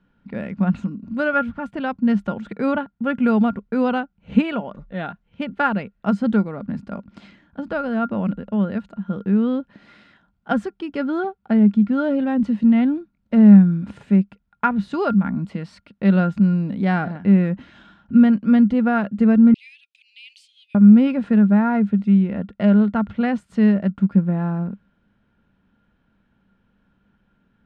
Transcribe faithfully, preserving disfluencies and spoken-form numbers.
gør jeg ikke. Sådan, ved du hvad, du skal bare stille op næste år. Du skal øve dig. Du vil ikke love mig, du øver dig hele året. Ja. Helt hver dag. Og så dukker du op næste år. Og så dukkede jeg op året, året efter og havde øvet. Og så gik jeg videre, og jeg gik videre hele vejen til finalen. Øhm, fik absurd mange tæsk. Eller sådan, ja. ja. Øh, men, men det var, det var et miljø, der på den ene side var mega fedt at være i, fordi at alle, der er plads til, at du kan være